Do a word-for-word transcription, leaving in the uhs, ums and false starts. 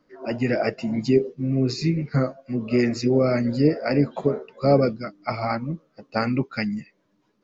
Agira ati “Njye muzi nka mugenzi wanjye ariko twabaga ahantu hatandukanye.